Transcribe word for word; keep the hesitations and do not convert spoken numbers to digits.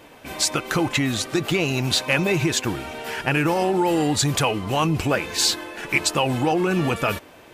It's the coaches, the games, and the history, and it all rolls into one place. It's the Rollin' with the